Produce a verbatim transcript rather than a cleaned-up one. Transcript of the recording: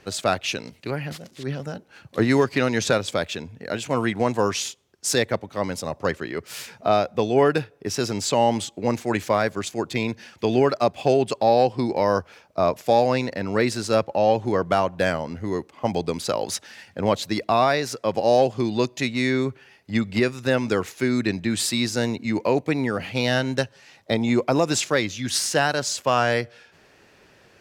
satisfaction. Do I have that? Do we have that? Are you working on your satisfaction? I just want to read one verse, say a couple comments, and I'll pray for you. Uh, the Lord, it says in Psalms one forty-five, verse fourteen, the Lord upholds all who are uh, falling and raises up all who are bowed down, who have humbled themselves. And watch, the eyes of all who look to you, you give them their food in due season. You open your hand and you, I love this phrase, you satisfy